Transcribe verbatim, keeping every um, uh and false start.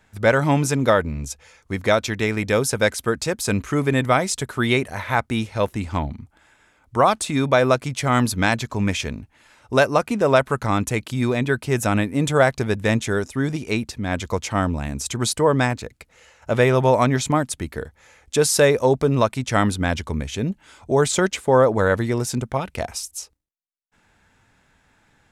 With Better Homes and Gardens, we've got your daily dose of expert tips and proven advice to create a happy, healthy home. Brought to you by Lucky Charms' magical mission. Let Lucky the Leprechaun take you and your kids on an interactive adventure through the eight magical charm lands to restore magic. Available on your smart speaker. Just say open Lucky Charms' magical mission or search for it wherever you listen to podcasts.